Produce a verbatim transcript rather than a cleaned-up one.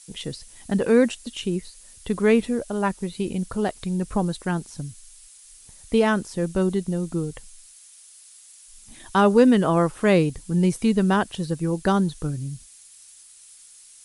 anxious, and urged the chiefs to greater alacrity in collecting the promised ransom. The answer boded no good. "Our women are afraid when they see the matches of your guns burning."